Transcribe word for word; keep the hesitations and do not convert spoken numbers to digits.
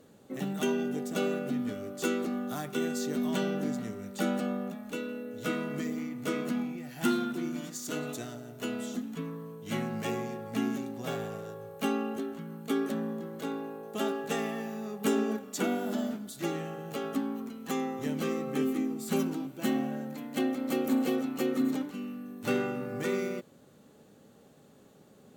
And all the time you knew it, I guess you always knew it. You made me happy sometimes, you made me glad. But there were times, dear, you made me feel so bad. You made